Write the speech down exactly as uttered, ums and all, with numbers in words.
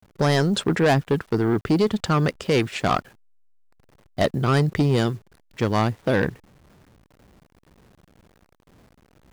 Plans were drafted for the repeated atomic cave shot at nine p m July third.